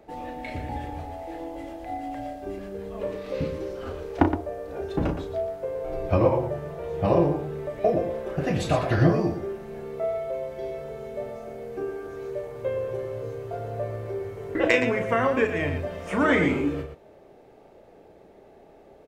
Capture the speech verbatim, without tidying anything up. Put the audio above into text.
Hello? Hello? Oh, I think it's Doctor Who. And we found it in three,